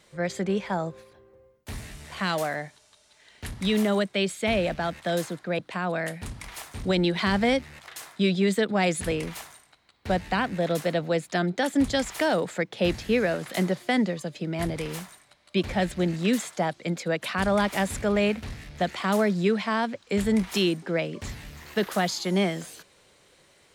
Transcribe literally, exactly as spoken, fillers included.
Versity Health. Power. You know what they say about those with great power. When you have it, you use it wisely. But that little bit of wisdom doesn't just go for caped heroes and defenders of humanity. Because when you step into a Cadillac Escalade, the power you have is indeed great. The question is,